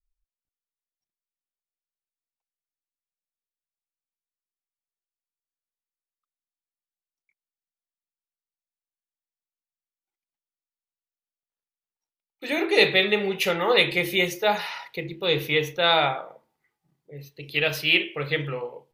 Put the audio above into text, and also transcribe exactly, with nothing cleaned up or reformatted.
Pues yo creo que depende mucho, ¿no? De qué fiesta, qué tipo de fiesta este, quieras ir. Por ejemplo,